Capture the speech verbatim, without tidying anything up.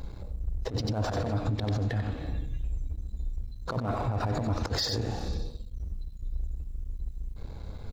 thì chúng ta phải có mặt một trăm phần trăm. Có mặt là phải có mặt thực sự.